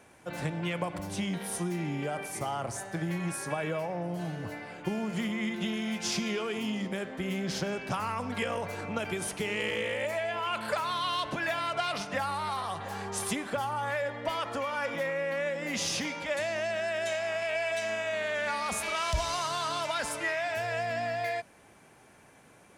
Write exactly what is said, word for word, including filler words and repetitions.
Небо птицы о царстве своем, увиди, чье имя пишет ангел на песке, а капля дождя стихает по твоей щеке. Острова во сне.